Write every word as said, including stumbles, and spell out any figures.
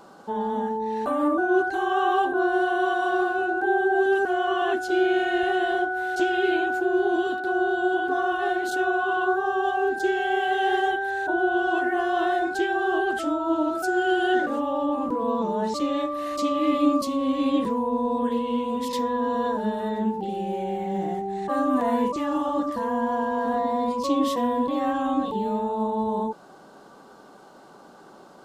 精神良友。